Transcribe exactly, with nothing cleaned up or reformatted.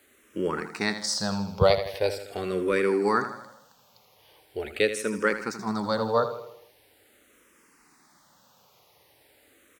Want to get some breakfast on the way to work? Want to get some breakfast on the way to work?